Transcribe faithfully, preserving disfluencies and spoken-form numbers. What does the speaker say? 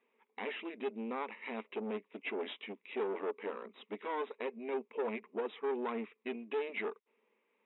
Ashley did not have to make the choice to kill her parents, because at no point was her life in danger.